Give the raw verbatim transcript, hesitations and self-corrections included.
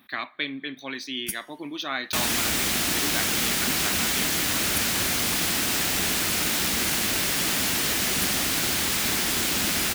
ครับเป็นเป็น policy ครับเพราะคุณผู้ชายจองมาในรูปแบบนี้นะครับ